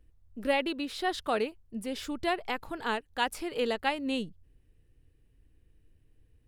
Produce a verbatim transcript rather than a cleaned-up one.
Grady বিশ্বাস করে যে শ্যুটার এখন আর কাছের এলাকায় নেই।